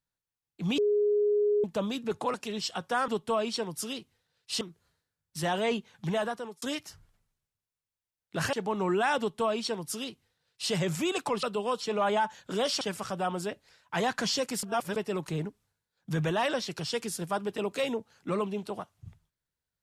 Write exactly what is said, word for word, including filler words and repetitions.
מי תמיד בכל קרישתם אותו האיש הנוצרי? זה הרי בני הדת הנוצרית? לכן שבו נולד אותו האיש הנוצרי, שהביא לכל הדורות שלו היה רשע שפך הדם הזה, היה קשה כשרפת בית אלוקינו, ובלילה שקשה כשרפת בית אלוקינו לא לומדים תורה.